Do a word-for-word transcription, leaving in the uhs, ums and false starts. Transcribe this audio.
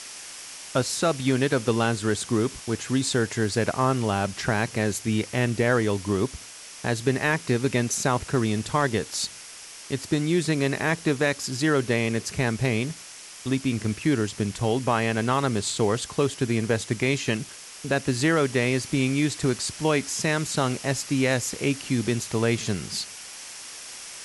A subunit of the Lazarus group, which researchers at OnLab track as the Andariel group, has been active against South Korean targets. It's been using an ActiveX zero-day in its campaign. Leaping Computer's been told by an anonymous source close to the investigation that the zero-day is being used to exploit Samsung S D S A-Cube installations.